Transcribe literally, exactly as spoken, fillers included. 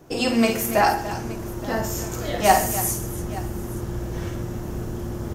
You mixed up. Yes. Yes. Yes.